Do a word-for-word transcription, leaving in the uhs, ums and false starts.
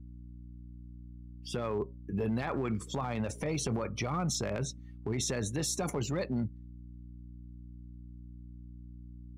So then that would fly in the face of what John says, where he says this stuff was written